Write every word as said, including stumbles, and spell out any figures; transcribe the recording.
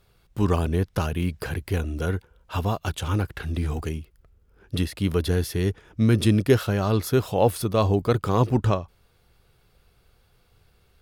پرانے تاریک گھر کے اندر ہوا اچانک ٹھنڈی ہو گئی، جس کی وجہ سے میں جن کے خیال سے خوف زدہ ہو کر کانپ اٹھا۔